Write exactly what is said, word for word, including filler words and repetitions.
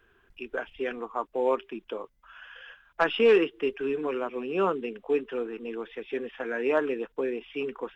y hacían los aportes y todo. Ayer este, tuvimos la reunión de encuentro de negociaciones salariales después de cinco o